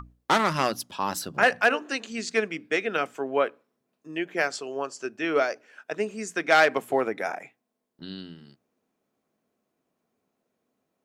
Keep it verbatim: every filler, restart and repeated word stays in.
I don't know how it's possible. I, I don't think he's going to be big enough for what Newcastle wants to do. I, I think he's the guy before the guy. Mm.